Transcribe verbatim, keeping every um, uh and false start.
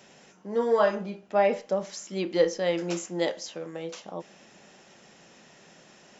No, I'm deprived of sleep. That's why I miss naps from my child.